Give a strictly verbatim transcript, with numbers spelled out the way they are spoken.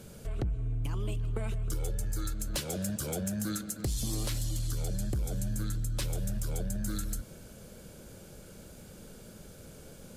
Yummy, bro. Yum, yummy, yum, yummy, yum, yummy.